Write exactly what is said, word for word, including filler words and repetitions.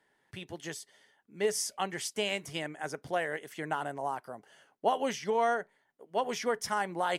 People just misunderstand him as a player if you're not in the locker room. What was your what was your time like